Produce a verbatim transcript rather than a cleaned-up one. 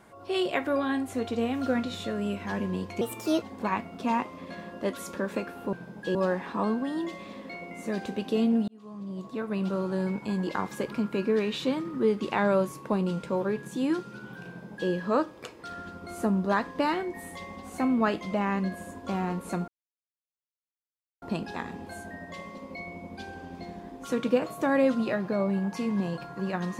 Hey everyone, so today I'm going to show you how to make this cute black cat that's perfect for Halloween. So to begin, you will need your rainbow loom in the offset configuration with the arrows pointing towards you, a hook, some black bands, some white bands, and some pink bands. So to get started, we are going to make the arms